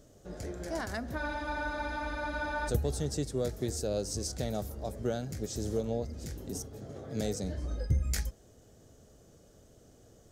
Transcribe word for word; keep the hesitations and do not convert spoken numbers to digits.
Yeah, I'm The opportunity to work with uh, this kind of, of brand, which is remote, is amazing.